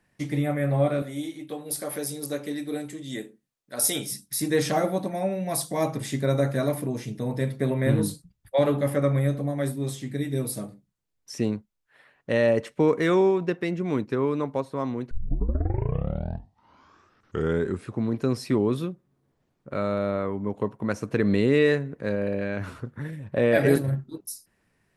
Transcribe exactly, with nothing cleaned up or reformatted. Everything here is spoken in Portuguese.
xicrinha menor ali e tomo uns cafezinhos daquele durante o dia. Assim, se se deixar, eu vou tomar umas quatro xícaras daquela frouxa. Então, eu tento pelo Uhum. menos, fora o café da manhã, tomar mais duas xícaras e deu, sabe? Sim. É, tipo, eu depende muito. Eu não posso tomar muito. É, eu fico muito ansioso. Ah, o meu corpo começa a tremer. É, É é, eu, mesmo, né? Putz.